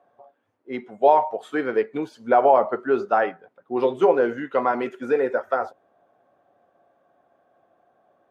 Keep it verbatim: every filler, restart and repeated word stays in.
et pouvoir poursuivre avec nous si vous voulez avoir un peu plus d'aide. Aujourd'hui, on a vu comment maîtriser l'interface.